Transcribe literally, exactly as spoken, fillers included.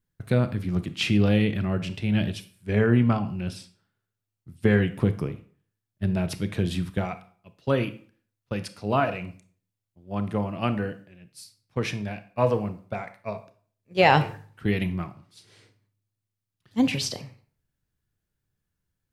If you look at Chile and Argentina, it's very mountainous very quickly. And that's because you've got a plate, plates colliding, one going under, and it's pushing that other one back up. Yeah. Creating mountains. Interesting.